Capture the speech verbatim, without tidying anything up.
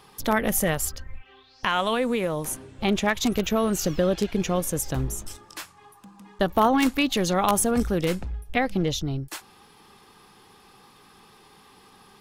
start assist, alloy wheels, and traction control and stability control systems. The following features are also included: air conditioning,